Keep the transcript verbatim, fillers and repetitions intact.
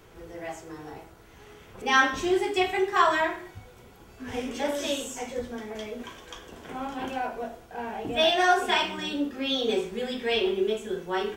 for the rest of my life. Now choose a different color. I chose, I chose mine already. Oh my god, what? Uh, Phthalocycline green is really great when you mix it with white